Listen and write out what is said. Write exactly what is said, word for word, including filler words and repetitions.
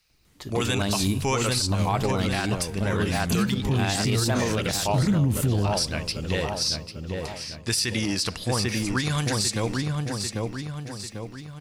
More than a foot of snow, modular that to the nearly thirty uh, the assembled like a salt snow, but it'll last nineteen days. The city is deploying three hundred snow, three hundred snow, three hundred snow, three hundred.